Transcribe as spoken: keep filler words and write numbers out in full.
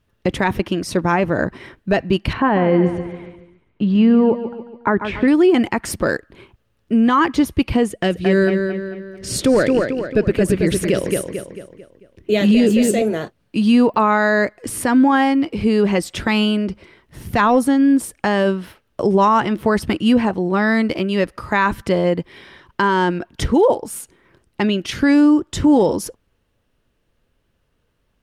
a trafficking survivor, but because you are truly an expert, not just because of your story, but because of your skills. Yeah, you, you're saying that. You are someone who has trained thousands of law enforcement. You have learned and you have crafted um, tools. I mean, true tools.